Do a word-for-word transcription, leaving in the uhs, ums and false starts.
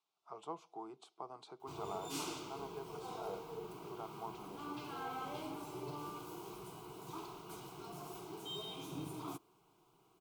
Els ous cuits poden ser congelats i estar en aquest estat durant molts mesos.